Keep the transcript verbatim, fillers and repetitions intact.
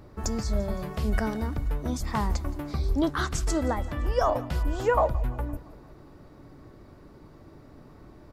D J in Ghana is had new attitude like yo, yo.